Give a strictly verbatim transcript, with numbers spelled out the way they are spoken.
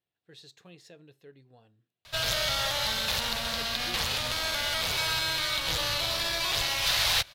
verses twenty-seven to thirty-one.